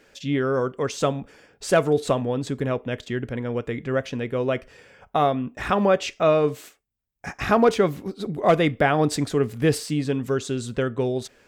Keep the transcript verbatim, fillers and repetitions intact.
year, or or some several someones who can help next year, depending on what they, direction they go. Like, um, how much of how much of are they balancing sort of this season versus their goals